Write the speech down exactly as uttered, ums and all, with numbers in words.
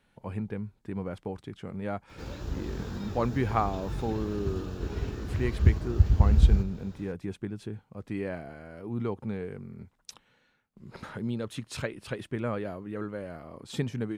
at hente dem. Det må være sportsdirektøren. Jeg, Brøndby har fået flere expected points, end de har, de har spillet til, og det er udelukkende i min optik tre, tre spillere, og jeg, jeg vil være sindssygt nervøs,